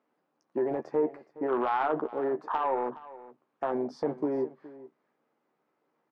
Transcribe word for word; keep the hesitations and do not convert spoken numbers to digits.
You're going to take your rag or your towel and simply